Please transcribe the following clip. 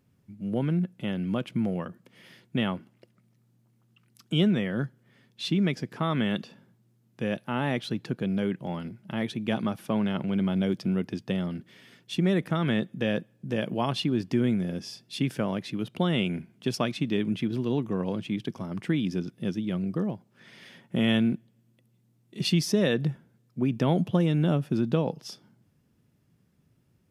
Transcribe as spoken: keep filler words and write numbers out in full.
woman, and much more. Now, in there, she makes a comment that I actually took a note on. I actually got my phone out and went in my notes and wrote this down. She made a comment that, that while she was doing this, she felt like she was playing, just like she did when she was a little girl and she used to climb trees as, as a young girl. And she said, we don't play enough as adults.